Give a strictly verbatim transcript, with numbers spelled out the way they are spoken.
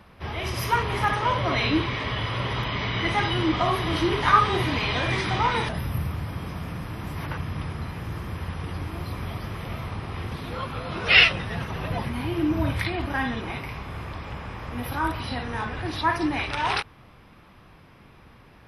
Deze slang die gaat er ook wel in. Dit hebben we hem overigens niet aan hoeven leren. Het is gewoon... Een hele mooie geelbruine nek. En de vrouwtjes hebben namelijk een zwarte nek.